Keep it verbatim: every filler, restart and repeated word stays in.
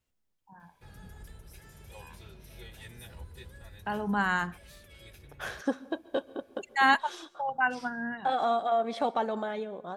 ปาโลมานะเขาโชว์ปาโลมาเออเออเออมีโชว์ปาโลมาอยู่